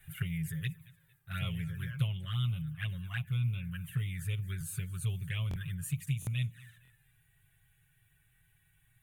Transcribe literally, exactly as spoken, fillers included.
three E Z. Uh, with with Don Lunn and Alan Lappin, and when three E Z was uh, was all the go in the, in the sixties, and then